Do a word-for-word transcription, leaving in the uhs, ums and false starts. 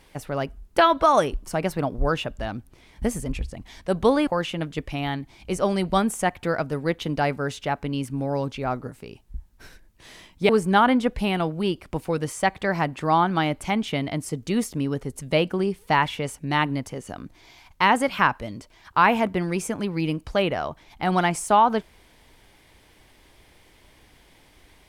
I guess we're like, don't bully. So I guess we don't worship them. This is interesting. The bully portion of Japan is only one sector of the rich and diverse Japanese moral geography. Yet it was not in Japan a week before the sector had drawn my attention and seduced me with its vaguely fascist magnetism. As it happened, I had been recently reading Plato, and when I saw the